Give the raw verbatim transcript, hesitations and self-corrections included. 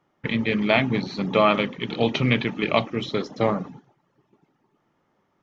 In Indian languages and dialect it alternatively occurs as "dharm".